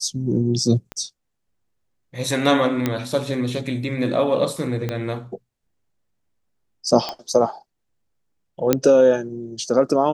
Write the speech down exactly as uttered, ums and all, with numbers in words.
اسمه ايه بالظبط؟ بحيث انها ما ما يحصلش المشاكل دي من الاول اصلا نتجنبها. صح بصراحة. هو انت يعني اشتغلت معاهم